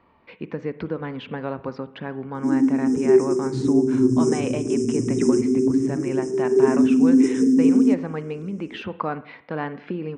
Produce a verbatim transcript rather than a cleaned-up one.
Itt azért tudományos megalapozottságú manuálterápiáról van szó, amely egyébként egy holisztikus szemlélettel párosul, de én úgy érzem, hogy még mindig sokan talán fél